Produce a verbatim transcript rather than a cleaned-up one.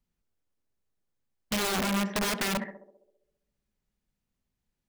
أيوة أنا سمعت عنها.